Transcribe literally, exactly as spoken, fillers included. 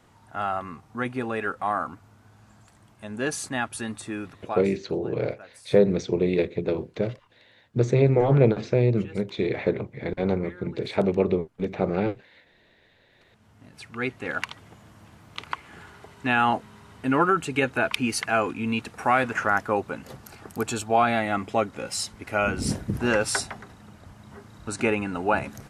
um, regulator arm, and this snaps into the plastic كويس lid that's وشايل مسؤولية كده وبتاع. بس هي المعاملة نفسها هي اللي ما just كانتش حلوة، يعني أنا ما كنتش حابب برضه عملتها معاه. it's right there. Now, in order to get that piece out, you need to pry the track open, which is why I unplugged this, because this was getting in the way.